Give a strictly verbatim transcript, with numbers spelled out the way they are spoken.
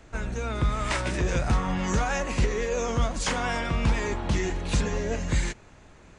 I'm right here, I'm trying to make it clear.